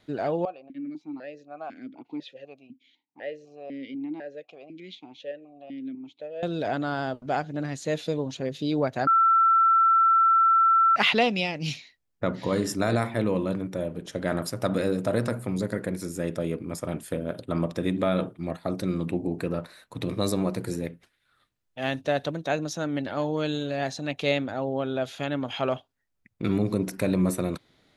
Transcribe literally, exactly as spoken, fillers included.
الأول إن أنا مثلًا عايز إن أنا أبقى كويس في الحتّة دي، عايز إن أنا أذاكر English عشان لمّا أشتغل أنا باعرف إن أنا هاسافر ومش عارف إيه وهاتعامل أحلام يعني. طب كويس. لا لا، حلو والله ان انت بتشجع نفسك. طب طريقتك في المذاكرة كانت ازاي؟ طيب مثلا في لما ابتديت بقى مرحلة النضوج وكده كنت بتنظم وقتك ازاي؟ يعني أنت طَب أنت عايز مثلًا من أول سنة كام أو والّا في أنهي مرحلة؟ ممكن تتكلم مثلا